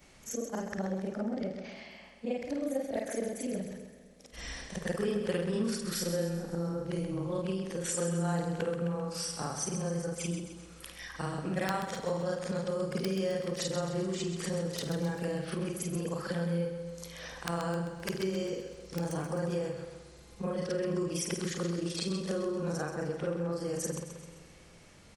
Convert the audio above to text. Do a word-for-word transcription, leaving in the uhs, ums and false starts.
jsou ale kvality komodit. Jak to lze v praxi zacílit? Tak takovým prvním způsobem by mohlo být sledování prognóz a signalizací a brát ohled na to, kdy je potřeba využít třeba nějaké fungicidní ochrany a kdy na základě monitoringu výskytu škodlivých činitelů, na základě prognózy, jak se